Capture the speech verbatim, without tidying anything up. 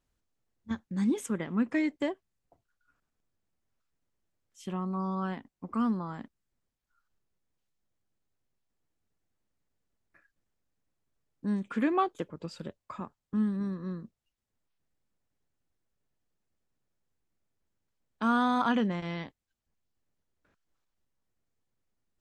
な、何それ、もう一回言って。知らない。わかんない。うん、車ってことそれか。うんうんうん。あー、あるね。